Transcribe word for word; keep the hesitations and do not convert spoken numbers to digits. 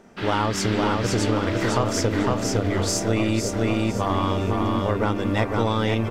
Blousing, blousing around the cuffs of, cuffs of your sleeve, sleeve um, or around the neckline.